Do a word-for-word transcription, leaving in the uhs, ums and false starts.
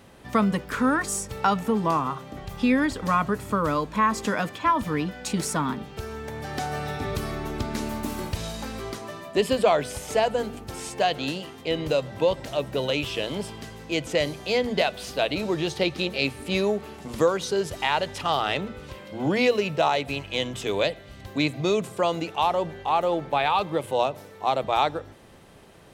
From the Curse of the Law, here's Robert Furrow, pastor of Calvary, Tucson. This is our seventh study in the book of Galatians. It's an in-depth study. We're just taking a few verses at a time, really diving into it. We've moved from the auto, autobiographical, autobiographical,